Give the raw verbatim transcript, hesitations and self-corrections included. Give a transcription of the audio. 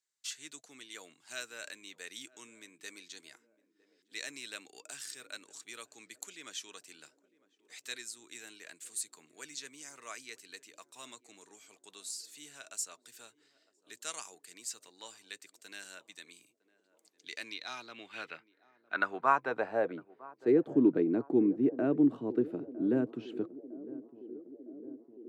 أشهدكم اليوم هذا أني بريء من دم الجميع، لأني لم أؤخر أن أخبركم بكل مشورة الله. احترزوا إذن لأنفسكم ولجميع الرعية التي أقامكم الروح القدس فيها أساقفة لترعوا كنيسة الله التي اقتناها بدمه، لأني أعلم هذا أنه بعد ذهابي سيدخل بينكم ذئاب خاطفة لا تشفق